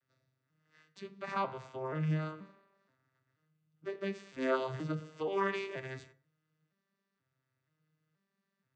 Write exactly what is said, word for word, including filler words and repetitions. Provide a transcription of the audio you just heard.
to bow before him, that they feel his authority and his